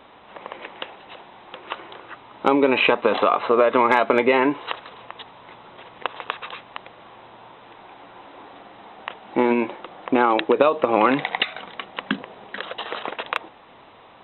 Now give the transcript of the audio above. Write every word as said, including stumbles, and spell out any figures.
I'm going to shut this off so that don't happen again. And now, without the horn,